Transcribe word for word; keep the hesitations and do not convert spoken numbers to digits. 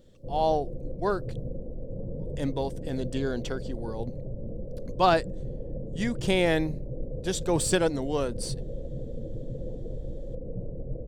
all work in both in the deer and turkey world. But you can just go sit in the woods